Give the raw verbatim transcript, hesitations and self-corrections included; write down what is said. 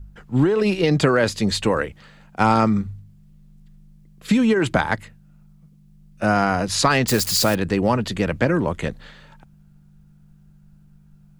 Really interesting story. Um, a few years back, uh, scientists decided they wanted to get a better look at